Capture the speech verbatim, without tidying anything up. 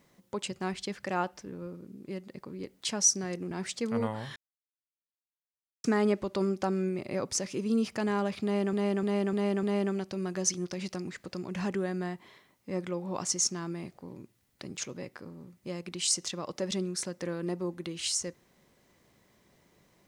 počet návštěvkrát je, jako je čas na jednu návštěvu. Ano. Nicméně potom tam je obsah i v jiných kanálech, nejenom, nejenom, nejenom, nejenom, nejenom na tom magazínu, takže tam už potom odhadujeme, jak dlouho asi s námi jako ten člověk je, když si třeba otevře newsletter, nebo když si